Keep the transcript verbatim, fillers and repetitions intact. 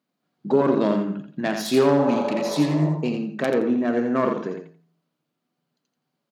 Gordon nació y creció en Carolina del Norte.